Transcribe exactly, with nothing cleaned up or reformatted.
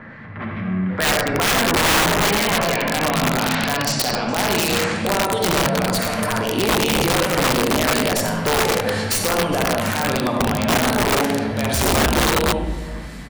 Pertimbangan memanfaatkan secara baik waktu jeda transfer kali ini jadinya tiga satu setelah mendapatkan lima pemain baru. Persib Bandung